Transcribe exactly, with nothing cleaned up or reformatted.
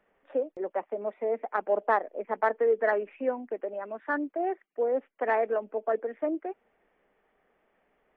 lo que hacemos es aportar esa parte de tradición que teníamos antes, pues traerla un poco al presente.